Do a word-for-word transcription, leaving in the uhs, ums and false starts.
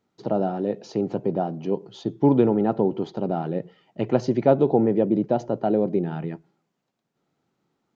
stradale senza pedaggio, seppur denominato autostradale, è classificato come viabilità statale ordinaria.